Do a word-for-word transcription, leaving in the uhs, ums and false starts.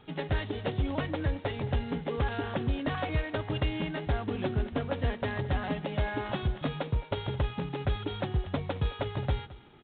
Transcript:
ita tashi da shi wannan sai tuntuwa ni na yarda kuɗi na sabulu kan sabata ta ta biya